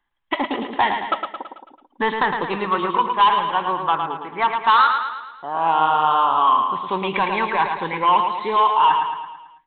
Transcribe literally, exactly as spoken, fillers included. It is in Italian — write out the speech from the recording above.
nel senso, nel senso che mi voglio comprare un drago barbuto. In realtà uh, questo amico mio che ha questo negozio ha